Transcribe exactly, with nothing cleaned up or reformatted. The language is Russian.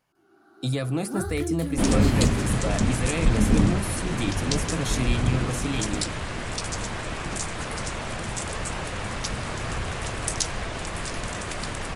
Я вновь настоятельно призываю правительство Израиля свернуть всю деятельность по расширению поселений.